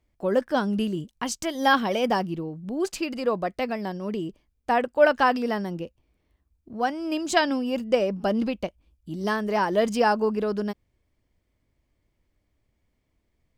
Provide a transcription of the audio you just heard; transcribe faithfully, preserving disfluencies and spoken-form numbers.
ಕೊಳಕು ಅಂಗ್ಡಿಲಿ ಅಷ್ಟೆಲ್ಲ ಹಳೇದಾಗಿರೋ, ಬೂಸ್ಟ್ ಹಿಡ್ದಿರೋ ಬಟ್ಟೆಗಳ್ನ ನೋಡಿ ತಡ್ಕೊಳಕ್ಕಾಗ್ಲಿಲ್ಲ ನಂಗೆ. ಒಂದ್ ನಿಮ್ಷನೂ ಇರ್ದೇ ಬಂದ್ಬಿಟ್ಟೆ, ಇಲ್ಲಾಂದ್ರೆ ಅಲರ್ಜಿ ಆಗೋಗಿರೋದು ನಂಗೆ.